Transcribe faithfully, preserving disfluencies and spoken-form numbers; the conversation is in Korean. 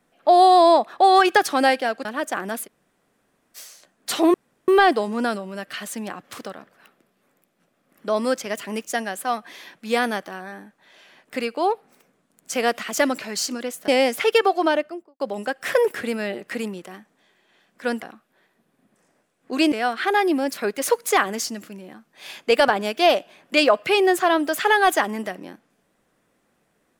어, 어, 이따 전화할게 하고 하지 않았어요. 정말 너무나 너무나 가슴이 아프더라고요. 너무 제가 장례식장 가서 미안하다. 그리고 제가 다시 한번 결심을 했어요. 네, 세계보고마를 꿈꾸고 뭔가 큰 그림을 그립니다. 그런데요, 우리는요, 하나님은 절대 속지 않으시는 분이에요. 내가 만약에 내 옆에 있는 사람도 사랑하지 않는다면,